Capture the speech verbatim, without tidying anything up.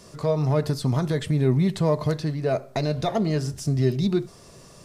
Willkommen heute zum Handwerksschmiede Real Talk. Heute wieder eine Dame hier sitzen dir, liebe